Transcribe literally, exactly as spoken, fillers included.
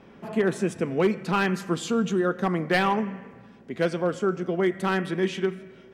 Healthcare system wait times for surgery are coming down because of our surgical wait times initiative.